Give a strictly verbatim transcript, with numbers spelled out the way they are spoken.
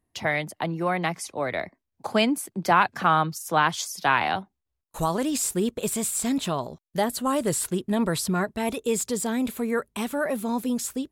terms on your next order. Quince.com slash style. Quality sleep is essential. That's why the Sleep Number Smart Bed is designed for your ever-evolving sleep